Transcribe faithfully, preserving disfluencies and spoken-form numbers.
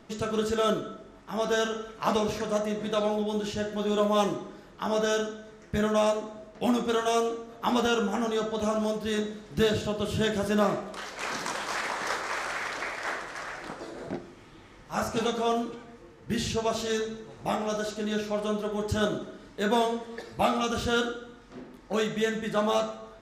চেষ্টা করেছিলেন আমাদের আদর্শ জাতির পিতা বঙ্গবন্ধু শেখ মুজিবুর রহমান, আমাদের প্রেরণার অনুপ্রেরণার আমাদের মাননীয় প্রধানমন্ত্রী দেশরত শেখ হাসিনা। আজকে যখন বিশ্ববাসী বাংলাদেশকে নিয়ে ষড়যন্ত্র করছেন এবং বাংলাদেশের ওই বিএনপি জামাত